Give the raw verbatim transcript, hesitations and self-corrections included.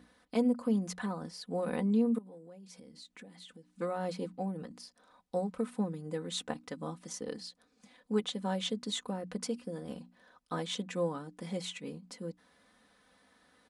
In the Queen's palace were innumerable waiters dressed with variety of ornaments, all performing their respective offices, which if I should describe particularly, I should draw out the history to it.